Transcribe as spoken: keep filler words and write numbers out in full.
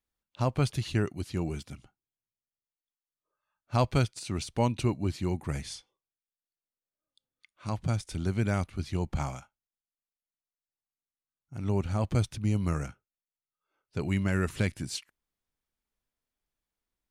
Help us to hear it with your wisdom. Help us to respond to it with your grace. Help us to live it out with your power. And Lord, help us to be a mirror, that we may reflect its